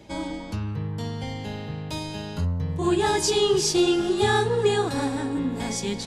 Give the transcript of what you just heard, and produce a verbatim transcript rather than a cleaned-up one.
不要惊醒杨柳岸那些